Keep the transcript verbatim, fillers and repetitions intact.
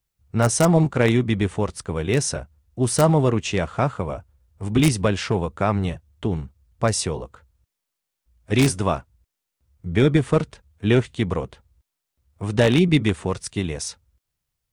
На самом краю Бибифордского леса, у самого ручья Хахова, вблизь Большого камня, Тун, поселок. Рис два. Бибифорд, легкий брод. Вдали Бибифордский лес.